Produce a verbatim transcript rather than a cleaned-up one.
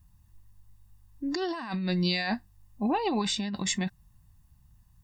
Dla mnie. Wang Wuxian uśmiechnął.